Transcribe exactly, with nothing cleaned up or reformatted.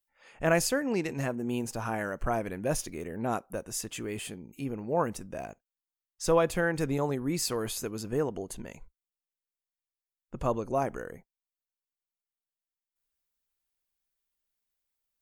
And I certainly didn't have the means to hire a private investigator, not that the situation even warranted that. So I turned to the only resource that was available to me: the public library.